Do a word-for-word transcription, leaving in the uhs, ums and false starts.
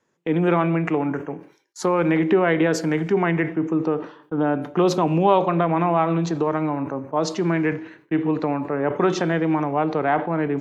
ఎన్విరాన్మెంట్లో ఉండటం. So negative ideas, negative minded పీపుల్తో క్లోజ్గా move అవ్వకుండా మనం వాళ్ళ నుంచి దూరంగా ఉంటాం. పాజిటివ్ మైండెడ్ పీపుల్తో ఉంటాం. అప్రోచ్ అనేది మనం వాళ్ళతో ర్యాప్ అనేది